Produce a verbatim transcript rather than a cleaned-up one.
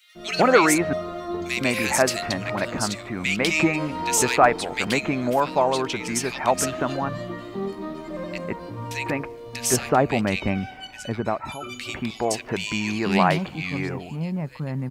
One of the reasons you may be hesitant when it comes to making disciples or making more followers of Jesus, helping someone, I think disciple making is about helping people to be like you.